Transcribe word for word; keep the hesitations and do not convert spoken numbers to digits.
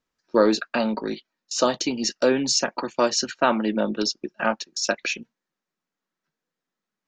grows angry, citing his own sacrifice of family members without exception.